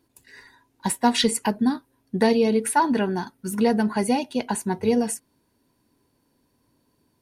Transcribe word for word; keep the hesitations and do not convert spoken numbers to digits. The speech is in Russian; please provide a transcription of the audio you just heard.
Оставшись одна, Дарья Александровна взглядом хозяйки осмотрела